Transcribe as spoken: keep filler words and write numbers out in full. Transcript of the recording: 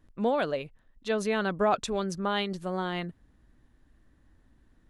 Morally, Josiana brought to one's mind the line,